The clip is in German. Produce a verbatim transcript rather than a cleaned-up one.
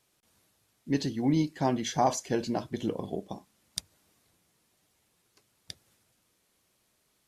Mitte Juni kam die Schafskälte nach Mitteleuropa.